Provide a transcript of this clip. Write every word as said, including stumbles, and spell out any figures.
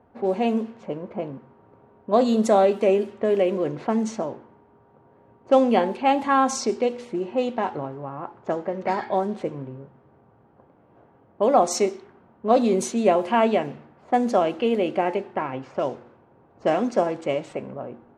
父兄請聽，我現在對對你們分訴。眾人聽他說的是希伯來話，就更加安靜了。保羅說：我原是猶太人，生在基利家的大數，長在這城裏，